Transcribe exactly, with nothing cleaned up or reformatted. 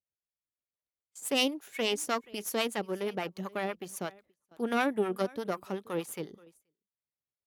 Saint ফ্ৰেইছক পিছুৱাই যাবলৈ বাধ্য কৰাৰ পিছত পুনৰ দুৰ্গটো দখল কৰিছিল।